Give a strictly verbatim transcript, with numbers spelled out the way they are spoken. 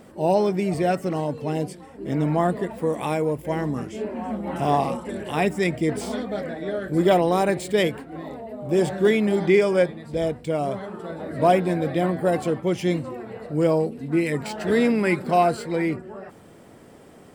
all of these ethanol plants in the market for Iowa farmers. Uh, I think it's, we got a lot at stake. This Green New Deal that, that uh, Biden and the Democrats are pushing will be extremely costly